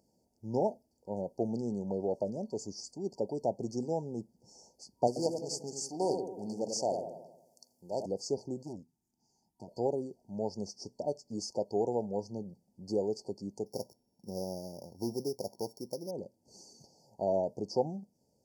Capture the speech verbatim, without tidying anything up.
Но, по мнению моего оппонента, существует какой-то определенный поверхностный слой универсальный, да, для всех людей, который можно считать и из которого можно делать какие-то трак... э, выводы, трактовки и так далее. А, причем